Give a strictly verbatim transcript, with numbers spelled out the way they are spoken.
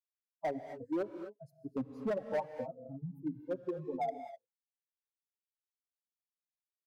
A l'exterior es potencia la porta amb un frontó triangular.